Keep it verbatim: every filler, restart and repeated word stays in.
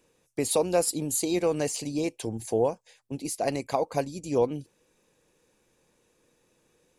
besonders im Seroneslietum vor und ist eine Caucalidion.